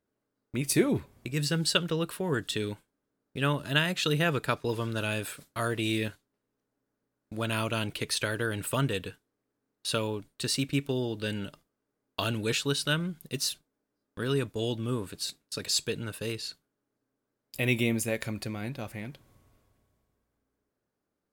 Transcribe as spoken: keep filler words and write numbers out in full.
Me too. It gives them something to look forward to. You know, and I actually have a couple of them that I've already went out on Kickstarter and funded. So to see people then unwishlist them, it's really a bold move. It's it's like a spit in the face. Any games that come to mind offhand?